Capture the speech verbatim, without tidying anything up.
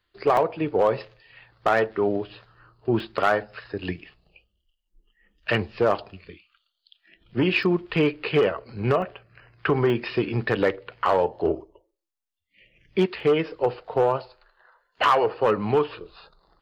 loudly voiced by those who strive the least. And certainly, we should take care not to make the intellect our goal. It has, of course, powerful muscles